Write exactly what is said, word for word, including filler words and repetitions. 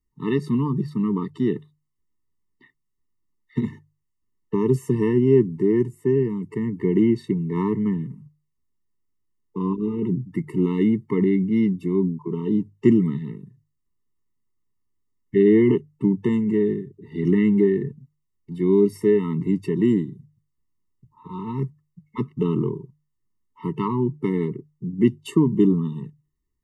अरे सुनो अभी सुनो बाकी है। तरस है ये देर से आंखें गड़ी श्रृंगार में, और दिखलाई पड़ेगी जो बुराई दिल में है। पेड़ टूटेंगे हिलेंगे जोर से आंधी चली, हाथ मत डालो हटाओ पैर बिच्छू बिल में है।